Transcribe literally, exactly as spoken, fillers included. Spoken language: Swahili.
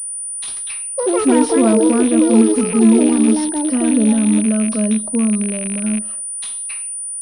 Nesi wa kwanza kumhudumia maskari na mdogo alikuwa mlemavu.